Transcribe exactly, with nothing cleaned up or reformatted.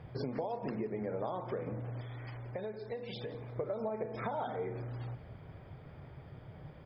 is involved in giving in an offering. And it's interesting, but unlike a tithe,